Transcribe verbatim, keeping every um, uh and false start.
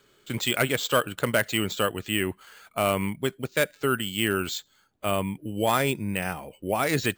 To, I guess start come back to you and start with you. Um, with with that thirty years, um, why now? Why is it